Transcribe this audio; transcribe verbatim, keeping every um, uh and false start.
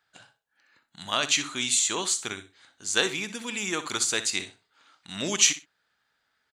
Мачеха и сестры завидовали ее красоте. Мучили